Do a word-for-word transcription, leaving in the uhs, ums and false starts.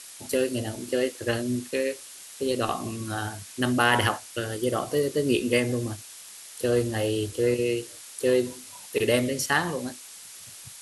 chơi ngày nào cũng chơi. Thật ra cái cái giai đoạn à, năm ba đại học là giai đoạn tới tới nghiện game luôn mà, chơi ngày chơi chơi từ đêm đến sáng luôn á.